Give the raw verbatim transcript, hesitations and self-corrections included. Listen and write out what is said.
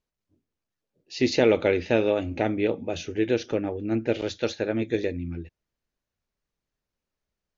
Sí se han localizado, en cambio, basureros con abundantes restos cerámicos y animales.